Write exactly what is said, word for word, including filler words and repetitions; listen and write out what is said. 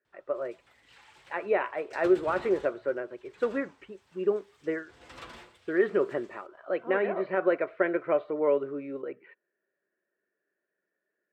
But like, I, yeah, I, I was watching this episode and I was like, it's so weird. We don't there. There is no pen pal now. Like oh, now, no. you just have like a friend across the world who you like.